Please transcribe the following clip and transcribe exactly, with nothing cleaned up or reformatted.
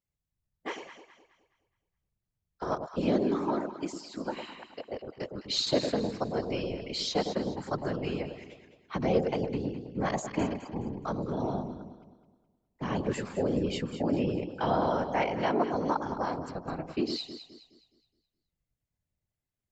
يا نهار اسود. الشيف المفضلية الشيف المفضلية حبايب قلبي، ما أذكركم. الله، تعالوا شوفوا لي شوفوا لي اه تعالي. لا ما طلقها بقى، ما تعرفيش.